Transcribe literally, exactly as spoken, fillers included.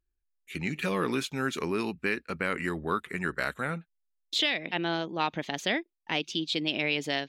Can you tell our listeners a little bit about your work and your background? Sure. I'm a law professor. I teach in the areas of